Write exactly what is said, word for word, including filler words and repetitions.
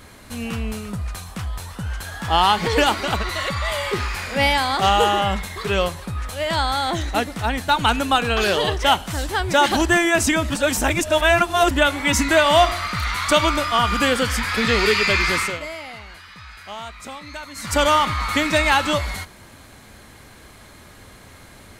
음... 아 그냥 왜요? 아 그래요. 왜요? 아, 아니 딱 맞는 말이라 그래요. 자, 감사합니다. 자 무대 위에 지금 여기 상기스 너무 여러분 준비하고 계신데요. 저분들 아 무대 위에서 굉장히 오래 기다리셨어요. 네. 아 정다빈 씨처럼 굉장히 아주